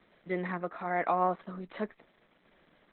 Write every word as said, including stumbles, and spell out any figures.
didn't have a car at all, so we took